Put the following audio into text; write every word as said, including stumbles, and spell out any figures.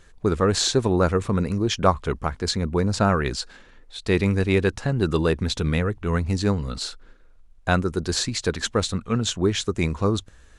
with a very civil letter from an English doctor practicing at Buenos Aires, stating that he had attended the late Mister Merrick during his illness, and that the deceased had expressed an earnest wish that the enclosed